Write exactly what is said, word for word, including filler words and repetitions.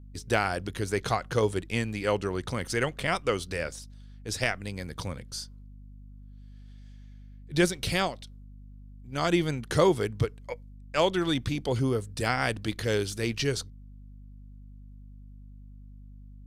died because they caught COVID in the elderly clinics. They don't count those deaths as happening in the clinics. It doesn't count, not even COVID, but elderly people who have died because they just